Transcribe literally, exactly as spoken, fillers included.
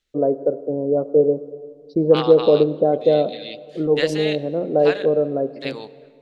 Like करते हैं या फिर सीज़न हाँ, के हाँ। अकॉर्डिंग क्या-क्या बेसिकली लोगों जैसे ने है ना हर लाइक और अनलाइक्स हैं। देखो